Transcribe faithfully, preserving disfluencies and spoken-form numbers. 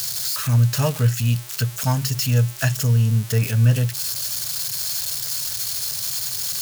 chromatography, the quantity of ethylene they emitted